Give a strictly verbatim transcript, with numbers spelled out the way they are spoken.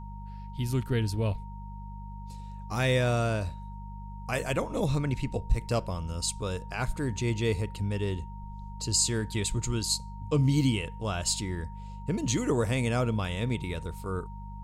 he's looked great as well. I, uh, I, I don't know how many people picked up on this, but after J J had committed to Syracuse, which was immediate last year, him and Judah were hanging out in Miami together for